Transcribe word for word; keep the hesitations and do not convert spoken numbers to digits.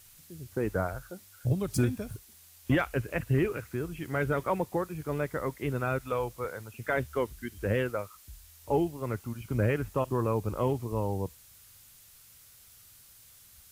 Het is in twee dagen. honderdtwintig? Dus, ja, het is echt heel erg veel. Dus je, maar ze zijn ook allemaal kort, dus je kan lekker ook in en uitlopen. En als je een kaartje koopt, kun je dus de hele dag overal naartoe. Dus je kunt de hele stad doorlopen en overal wat